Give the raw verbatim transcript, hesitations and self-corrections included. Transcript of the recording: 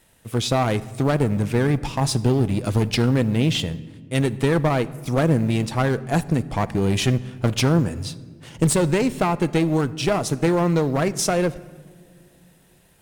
Versailles threatened the very possibility of a German nation, and it thereby threatened the entire ethnic population of Germans. And so they thought that they were just, that they were on the right side of